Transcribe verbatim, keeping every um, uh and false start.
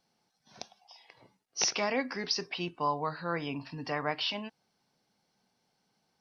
Scattered groups of people were hurrying from the direction